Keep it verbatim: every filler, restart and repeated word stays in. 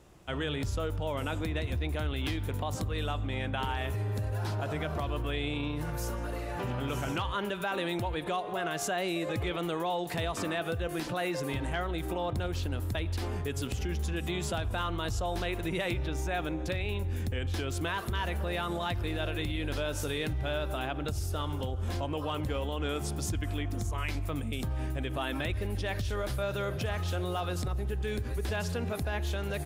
I really so poor and ugly that you think only you could possibly love me, and I, I think I probably... Look, I'm not undervaluing what we've got when I say that given the role chaos inevitably plays in the inherently flawed notion of fate, it's abstruse to deduce I found my soulmate at the age of seventeen. It's just mathematically unlikely that at a university in Perth I happen to stumble on the one girl on earth specifically designed for me. And if I may conjecture a further objection, love is nothing to do with destined perfection. The